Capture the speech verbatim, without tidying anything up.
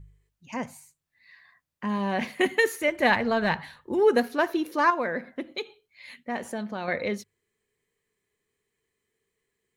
Yes. Uh, Senta, I love that. Ooh, the fluffy flower. That sunflower is